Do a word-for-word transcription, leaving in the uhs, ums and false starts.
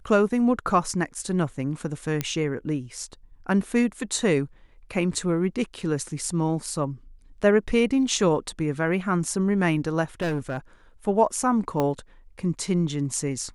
Clothing would cost next to nothing for the first year at least, and food for two came to a ridiculously small sum. There appeared in short to be a very handsome remainder left over for what Sam called contingencies.